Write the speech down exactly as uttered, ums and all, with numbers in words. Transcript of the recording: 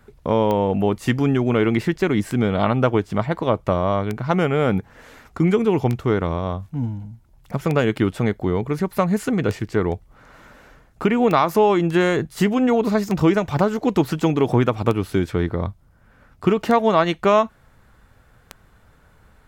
어, 뭐 지분 요구나 이런 게 실제로 있으면 안 한다고 했지만 할 것 같다. 그러니까 하면은 긍정적으로 검토해라. 음. 협상단 이렇게 요청했고요. 그래서 협상했습니다, 실제로. 그리고 나서 이제 지분 요구도 사실상 더 이상 받아줄 것도 없을 정도로 거의 다 받아줬어요, 저희가. 그렇게 하고 나니까